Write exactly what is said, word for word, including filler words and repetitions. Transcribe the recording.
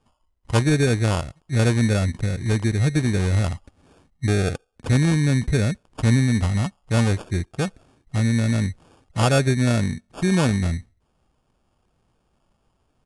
거기에 대해서 여러분들한테 얘기를 해드리려고 해요. 네, 재미있는 표현, 재미있는 단어, 이런 걸 수도 있고, 아니면은 알아두면 쓸모있는